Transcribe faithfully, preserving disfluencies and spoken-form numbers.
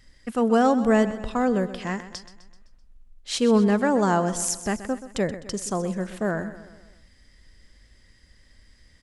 If a well-bred parlor cat, she will never allow a speck of dirt to sully her fur.